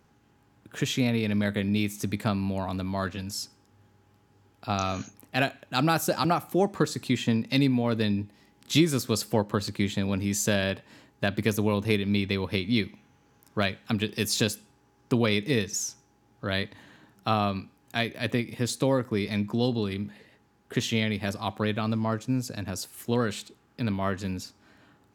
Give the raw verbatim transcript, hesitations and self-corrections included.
Christianity in America needs to become more on the margins. Um, and I, I'm not I'm not for persecution any more than Jesus was for persecution when he said that because the world hated me, they will hate you, right? I'm just it's just the way it is, right? Um, I, I think historically and globally, Christianity has operated on the margins and has flourished in the margins